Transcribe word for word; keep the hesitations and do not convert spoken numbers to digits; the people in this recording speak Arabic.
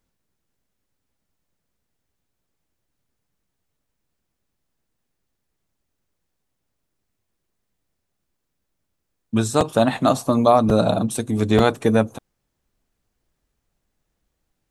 بالظبط، يعني احنا اصلا بعد امسك الفيديوهات كده